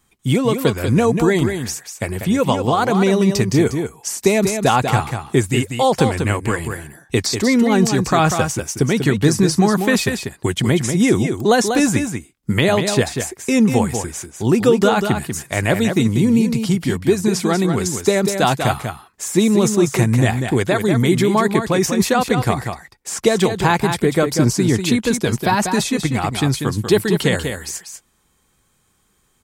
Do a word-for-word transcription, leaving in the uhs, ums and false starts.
You look you for look the, the no-brainers, no and if you have, you have a lot of mailing to do, do Stamps dot com is the, the ultimate, ultimate no-brainer. no-brainer. It streamlines, streamlines your processes to make your business more efficient, which, which makes you less busy. busy. Mail, Mail checks, checks, invoices, invoices legal, legal documents, documents, and everything, everything you need to keep your business running, running with Stamps dot com. Seamlessly, Seamlessly connect, connect with every major marketplace and shopping cart. cart. Schedule package pickups and see your cheapest and fastest shipping options from different carriers.